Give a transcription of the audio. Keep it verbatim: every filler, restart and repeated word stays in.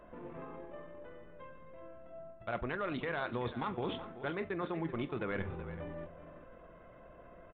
Para ponerlo a la ligera, los mambos realmente no son muy bonitos de ver.